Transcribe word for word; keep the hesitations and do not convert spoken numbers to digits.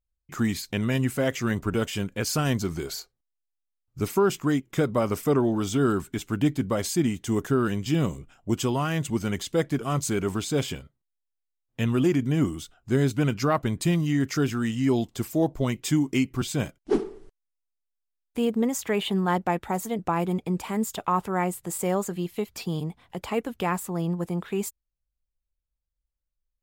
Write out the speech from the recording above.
decrease in manufacturing production as signs of this. The first rate cut by the Federal Reserve is predicted by Citi to occur in June, which aligns with an expected onset of recession. In related news, there has been a drop in ten-year Treasury yield to four point two eight percent. The administration led by President Biden intends to authorize the sales of E fifteen, a type of gasoline with increased